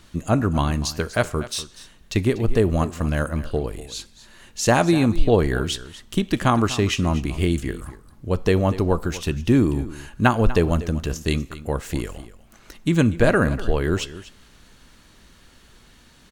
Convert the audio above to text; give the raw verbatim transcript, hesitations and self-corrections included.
undermines their efforts to get what they want from their employees. Savvy employers keep the conversation on behavior, what they want the workers to do, not what they want them to think or feel. Even better employers